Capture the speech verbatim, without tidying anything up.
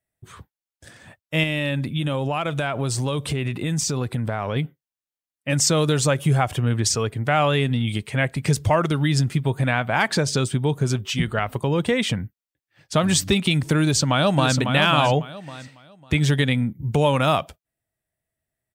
And, you know, a lot of that was located in Silicon Valley. And so there's like, you have to move to Silicon Valley and then you get connected, because part of the reason people can have access to those people because of geographical location. So I'm just thinking through this in my own mind, but now things are getting blown up.